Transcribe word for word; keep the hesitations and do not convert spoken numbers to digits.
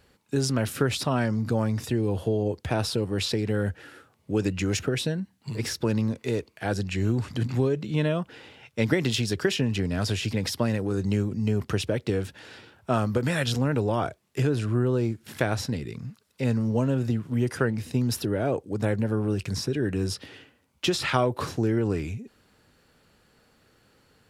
This is my first time going through a whole Passover Seder with a Jewish person, mm-hmm. explaining it as a Jew would, you know. And granted, she's a Christian Jew now, so she can explain it with a new new perspective. Um, but man, I just learned a lot. It was really fascinating. And one of the reoccurring themes throughout that I've never really considered is just how clearly